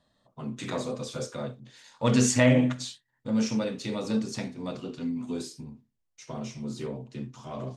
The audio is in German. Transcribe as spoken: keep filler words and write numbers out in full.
Und Picasso hat das festgehalten. Und es hängt, wenn wir schon bei dem Thema sind, es hängt in Madrid im größten spanischen Museum, dem Prado.